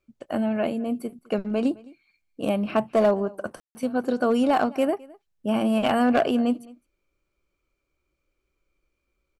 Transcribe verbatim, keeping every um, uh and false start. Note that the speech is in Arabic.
انا من رأيي ان انت تكملي، يعني حتى لو اتقطعتي فترة طويلة او كده. يعني انا من رأيي ان انت